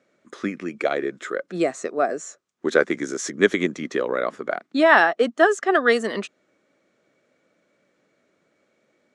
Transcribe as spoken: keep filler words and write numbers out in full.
completely guided trip. Yes, it was. Which I think is a significant detail right off the bat. Yeah, it does kind of raise an interesting